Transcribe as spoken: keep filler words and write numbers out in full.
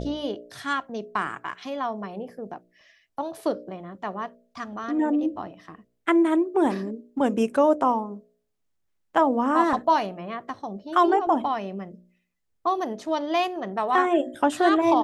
ที่คาบในปากอ่ะให้เราไหมนี่คือแบบต้องฝึกเลยนะแต่ว่าทางบ้า อั น นนั้น ไม่ได้ปล่อยค่ะ อันนั้นเหมือนเหมือนบีเกิลตอง แต่ว่า อ๋อเขาปล่อยไหมอะแต่ของพี่เขาไม่ยอมไม่ปล่อย ปล่อยเหมือนเออเหมือนชวนเล่นเหมือนแบบว่าใช่เขาชวนคาบเล่ขน อง